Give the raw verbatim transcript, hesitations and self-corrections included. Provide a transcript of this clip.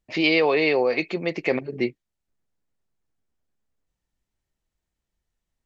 في ايه وايه وايه كميه الكاميرات دي؟